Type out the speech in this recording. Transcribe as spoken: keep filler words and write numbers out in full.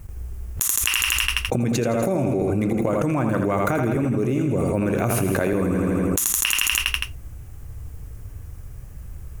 Omugyera Congo nigukwata omwanya gwa kabiri omu buringwa omuri Afrika yoona.